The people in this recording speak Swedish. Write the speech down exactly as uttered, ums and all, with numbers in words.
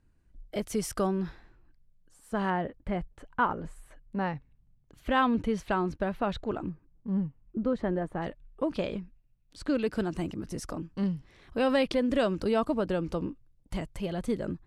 ett syskon så här tätt alls. Nej. Fram tills Frans började förskolan. Mm. Då kände jag så här, okej, okay, skulle kunna tänka mig ett syskon. Mm. Och jag har verkligen drömt, och Jakob har drömt om tätt hela tiden.